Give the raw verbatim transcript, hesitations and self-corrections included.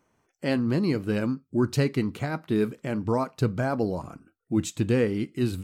And many of them were taken captive and brought to Babylon, which today is